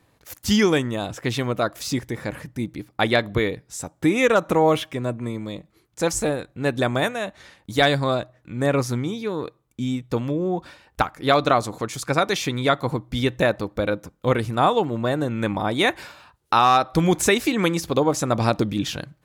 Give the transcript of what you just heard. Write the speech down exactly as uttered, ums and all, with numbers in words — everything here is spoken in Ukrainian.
втілення, скажімо так, всіх тих архетипів, а якби сатира трошки над ними. Це все не для мене, я його не розумію, і тому, так, я одразу хочу сказати, що ніякого пієтету перед оригіналом у мене немає, а тому цей фільм мені сподобався набагато більше.